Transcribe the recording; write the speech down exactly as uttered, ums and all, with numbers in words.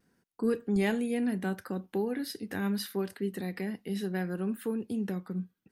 Goed in heal jier neidat Kurt Boris út Amersfoart kwytrekke, is er wer werom fûn yn Dokkum.